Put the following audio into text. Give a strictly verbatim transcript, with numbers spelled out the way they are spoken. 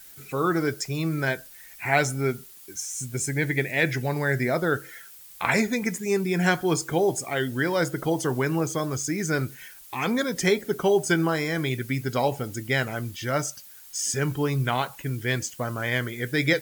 defer to the team that has the the significant edge one way or the other. I think it's the Indianapolis Colts. I realize the Colts are winless on the season. I'm going to take the Colts in Miami to beat the Dolphins. Again, I'm just simply not convinced by Miami. If they get